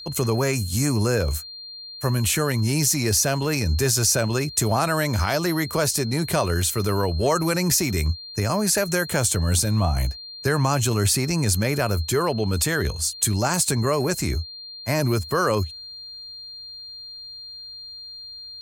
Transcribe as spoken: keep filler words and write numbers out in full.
for the way you live. From ensuring easy assembly and disassembly to honoring highly requested new colors for their award-winning seating, they always have their customers in mind. Their modular seating is made out of durable materials to last and grow with you. And with Burrow,